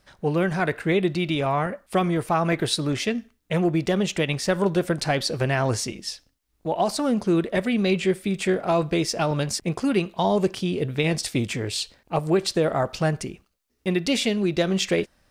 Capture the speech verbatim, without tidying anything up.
We'll learn how to create a D D R from your FileMaker solution, and we'll be demonstrating several different types of analyses. We'll also include every major feature of Base Elements, including all the key advanced features, of which there are plenty. In addition, we demonstrate